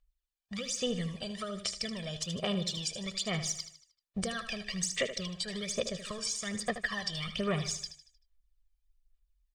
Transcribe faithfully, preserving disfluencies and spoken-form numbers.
This serum involved stimulating energies in the chest, dark and constricting to elicit a false sense of cardiac arrest.